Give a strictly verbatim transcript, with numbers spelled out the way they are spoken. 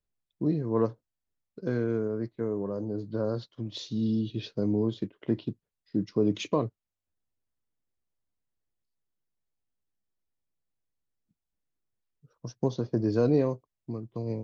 Oui, voilà. Euh, avec euh, voilà, Nasdaq, Tulsi, Ramos et toute l'équipe. Tu, tu vois de qui je parle? Franchement, ça fait des années, hein. En même temps.